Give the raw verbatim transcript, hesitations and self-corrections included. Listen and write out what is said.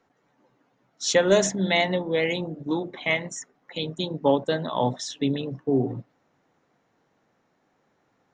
Shirtless man wearing blue pants painting bottom of swimming pool.